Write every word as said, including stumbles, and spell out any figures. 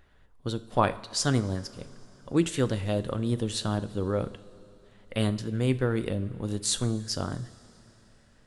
was a quiet, sunny landscape, a wheat field ahead on either side of the road, and the Maybury Inn with its swinging sign.